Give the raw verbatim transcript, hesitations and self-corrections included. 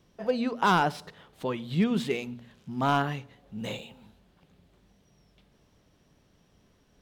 whatever you ask for using my name.